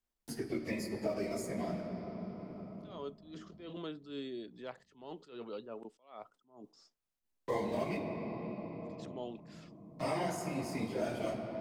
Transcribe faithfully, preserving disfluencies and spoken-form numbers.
que tu tem escutado aí na semana? Não, eu, eu escutei algumas de, de Arctic Monkeys, eu já, já vou falar Arctic Monkeys. Qual o nome? Arctic Monkeys. Ah, sim, sim, já, já.